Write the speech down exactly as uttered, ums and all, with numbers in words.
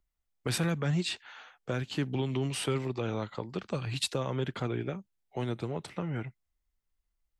Mesela ben hiç, belki bulunduğumuz serverda alakalıdır da, hiç daha Amerikalıyla oynadığımı hatırlamıyorum.